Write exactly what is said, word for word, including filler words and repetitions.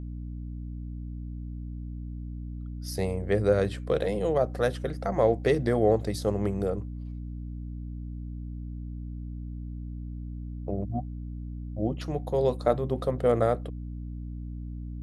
Sim, verdade. Porém, o Atlético ele tá mal. Perdeu ontem, se eu não me engano. O o último colocado do campeonato